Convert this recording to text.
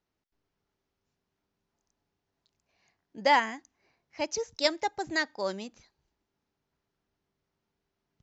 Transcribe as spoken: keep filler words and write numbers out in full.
Да, хочу с кем то познакомить.